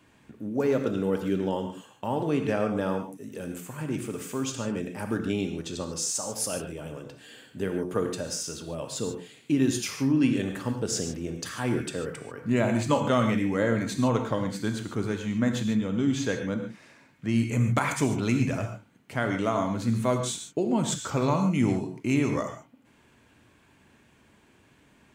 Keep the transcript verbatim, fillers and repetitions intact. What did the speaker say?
way up in the north, Yuen Long, all the way down now on Friday for the first time in Aberdeen, which is on the south side of the island. There were protests as well. So it is truly encompassing the entire territory. Yeah, and it's not going anywhere, and it's not a coincidence because, as you mentioned in your news segment, the embattled leader, Carrie Lam, has invoked almost colonial era